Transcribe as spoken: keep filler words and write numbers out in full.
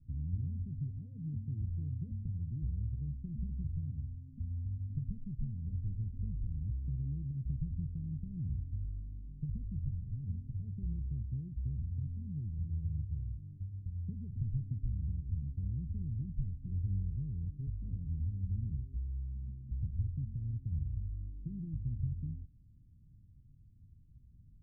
The answer to all of your food or gift ideas is Kentucky Proud. Kentucky Proud represents food products that are made by Kentucky farm families. Kentucky Proud products also make for great gifts that everyone will enjoy. Visit Kentucky Proud dot com for a listing of retail stores in your area for all of your holiday needs. Kentucky Farm Family. Food in Kentucky.